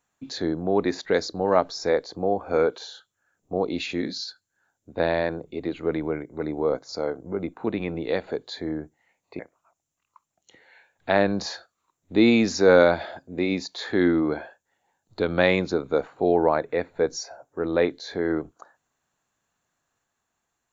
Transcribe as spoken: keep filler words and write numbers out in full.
to more distress, more upset, more hurt, more issues than it is really, really, really worth. So really putting in the effort to, to and these uh, these two domains of the four right efforts relate to